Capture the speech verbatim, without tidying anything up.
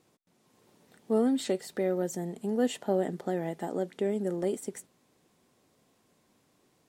William Shakespeare was an English poet and playwright that lived during the late sixteenth century.